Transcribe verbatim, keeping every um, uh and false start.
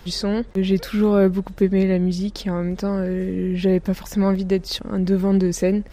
du son. J'ai toujours beaucoup aimé la musique et en même temps, euh, j'avais pas forcément envie d'être sur un devant de scène.